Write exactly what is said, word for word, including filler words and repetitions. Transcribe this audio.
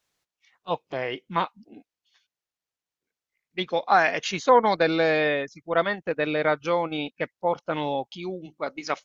Ok, ma dico, eh, ci sono delle, sicuramente delle ragioni che portano chiunque a disaffare